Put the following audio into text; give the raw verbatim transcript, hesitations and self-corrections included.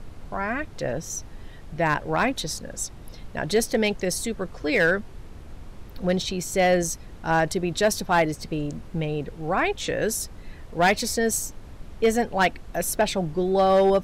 practice that righteousness. Now, just to make this super clear, when she says uh, to be justified is to be made righteous, righteousness isn't like a special glow of